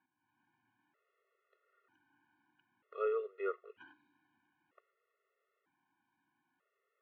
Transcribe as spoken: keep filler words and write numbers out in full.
Павел Беркут.